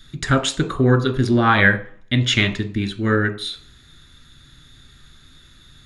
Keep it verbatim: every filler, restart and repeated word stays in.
He touched the chords of his lyre and chanted these words.